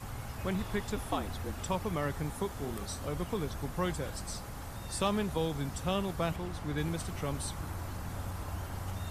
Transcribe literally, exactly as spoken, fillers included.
when he picked a fight with top American footballers over political protests, some involved internal battles within Mister Trump's